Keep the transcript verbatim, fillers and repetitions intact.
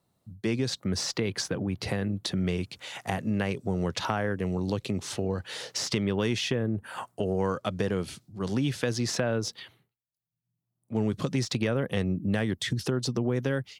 biggest mistakes that we tend to make at night when we're tired and we're looking for stimulation or a bit of relief, as he says. When we put these together and now you're two-thirds of the way there,